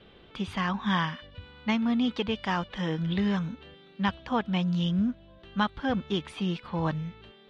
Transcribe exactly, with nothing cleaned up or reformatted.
ที่สาวห้าในมื้อนี้จะได้กล่าวถึงเรื่องนักโทษแม่หญิงมาเพิ่มอีกสี่คน